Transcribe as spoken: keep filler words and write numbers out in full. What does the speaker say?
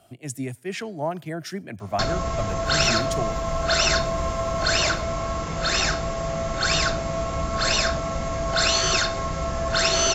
is the official lawn care treatment provider of the P G A Tour.